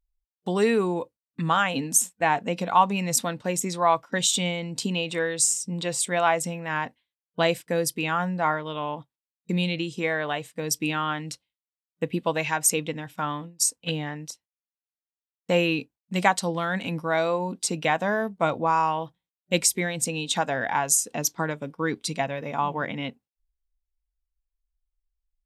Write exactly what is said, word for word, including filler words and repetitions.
blue minds that they could all be in this one place. These were all Christian teenagers, and just realizing that life goes beyond our little community here. Life goes beyond the people they have saved in their phones. And they they got to learn and grow together, but while experiencing each other as as part of a group together. They all were in it